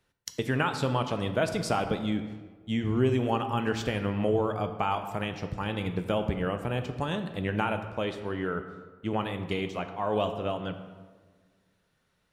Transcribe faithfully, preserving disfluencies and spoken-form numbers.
If you're not so much on the investing side, but you you really want to understand more about financial planning and developing your own financial plan, and you're not at the place where you're you want to engage like our wealth development